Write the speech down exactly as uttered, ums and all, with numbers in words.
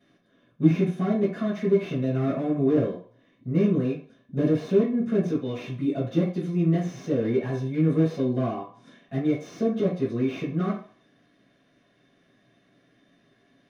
We should find a contradiction in our own will, namely, that a certain principle should be objectively necessary as a universal law, and yet subjectively should not